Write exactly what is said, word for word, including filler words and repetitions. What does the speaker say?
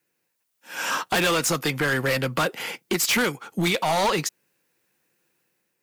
I know that's something very random, but it's true. We all ex-